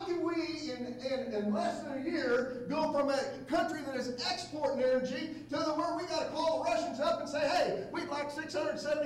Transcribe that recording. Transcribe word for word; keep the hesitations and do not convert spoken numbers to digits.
can we, in, in, in less than a year, go from a country that is exporting energy to the where we got to call the Russians up and say, hey, we'd like six hundred seventy